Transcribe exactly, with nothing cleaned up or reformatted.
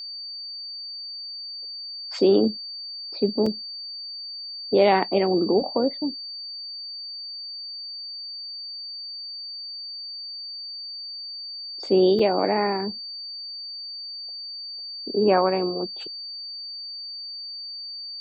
Sí, sí, pues. Y era, era un lujo eso. Sí, y ahora, y ahora hay mucho.